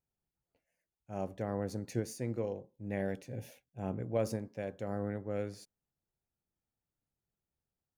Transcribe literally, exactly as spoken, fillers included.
of Darwinism to a single narrative. Um, it wasn't that Darwin was